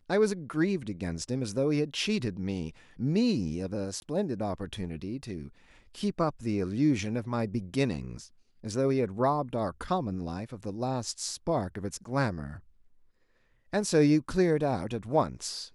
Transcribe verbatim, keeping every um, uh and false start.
I was aggrieved against him as though he had cheated me, me of a splendid opportunity to keep up the illusion of my beginnings, as though he had robbed our common life of the last spark of its glamour. "And so you cleared out at once,"